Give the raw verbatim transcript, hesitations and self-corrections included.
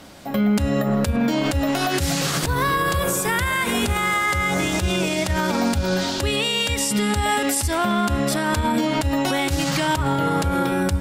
Once I had it all, we stood so tall. When you're gone.